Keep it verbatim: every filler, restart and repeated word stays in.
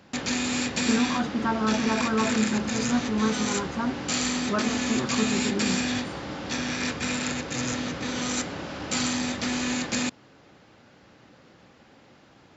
Irungo ospitale baterako ebakuntza tresnak eman zeramatzan Guardia Zibilak jo zituen.